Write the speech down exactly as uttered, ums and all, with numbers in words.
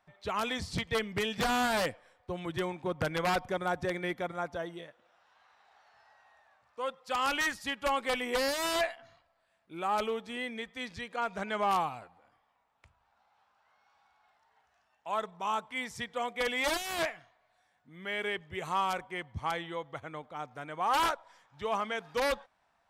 चालीस सीटें मिल जाए तो मुझे उनको धन्यवाद करना चाहिए, नहीं करना चाहिए? तो चालीस सीटों के लिए लालू जी, नीतीश जी का धन्यवाद, और बाकी सीटों के लिए मेरे बिहार के भाइयों बहनों का धन्यवाद, जो हमें दो